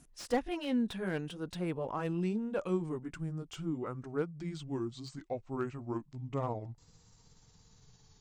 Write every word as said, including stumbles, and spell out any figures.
Stepping in turn to the table, I leaned over between the two and read these words as the operator wrote them down.